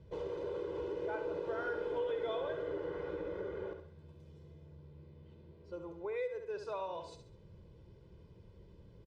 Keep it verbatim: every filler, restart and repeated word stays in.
Got the burn fully going. So the way that this all